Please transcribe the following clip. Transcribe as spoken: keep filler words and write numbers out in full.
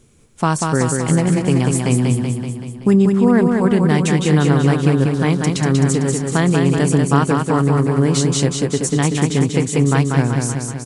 phosphorus, and everything else they name. When you pour imported nitrogen on a legume, the plant determines it as plenty and doesn't bother forming a relationship with its nitrogen-fixing microbes.